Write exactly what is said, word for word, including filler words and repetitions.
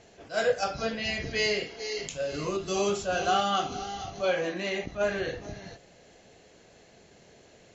दर अपने पे दरूदो सलाम पढ़ने पर